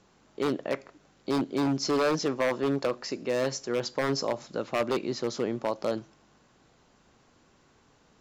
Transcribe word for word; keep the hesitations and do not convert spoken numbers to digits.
In, in incidents involving toxic gas, the response of the public is also important.